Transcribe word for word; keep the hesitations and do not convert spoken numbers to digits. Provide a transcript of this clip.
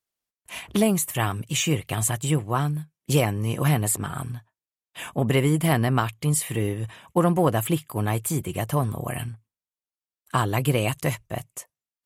Längst fram i kyrkan satt Johan, Jenny och hennes man. Och bredvid henne Martins fru och de båda flickorna i tidiga tonåren. Alla grät öppet.